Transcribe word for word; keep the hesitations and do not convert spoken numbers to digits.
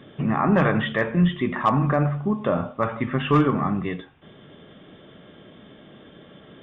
In anderen Städten steht Hamm ganz gut da, was die Verschuldung angeht.